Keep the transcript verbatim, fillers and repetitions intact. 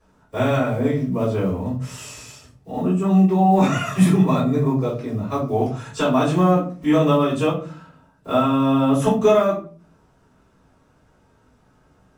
예, 맞아요. 어느 정도 좀 맞는 것 같긴 하고. 자, 마지막 유형 남아있죠? 아, 손가락